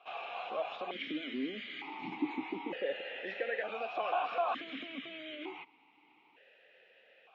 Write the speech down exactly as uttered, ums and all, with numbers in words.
Well, something for that rule. He's gonna go to the top.